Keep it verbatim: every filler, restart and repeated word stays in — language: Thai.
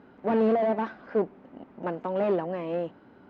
วันนี้เลยได้ปะคือมันต้องเล่นแล้วไง